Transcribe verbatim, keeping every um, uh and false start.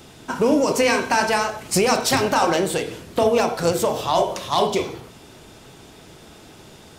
如果这样，大家只要呛到冷水，都要咳嗽好好久。